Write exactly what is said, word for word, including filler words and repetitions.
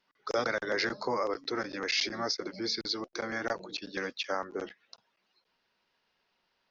bwagaragaje ko abaturage bashima serivisi z ubutabera ku kigero cya mbere